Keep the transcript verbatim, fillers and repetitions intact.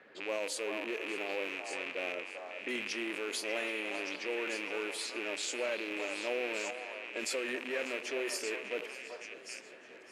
as well. So, you know, and, and uh, B G versus Lane, and Jordan versus, you know, Sweaty and Nolan. And so you, you have no choice to, but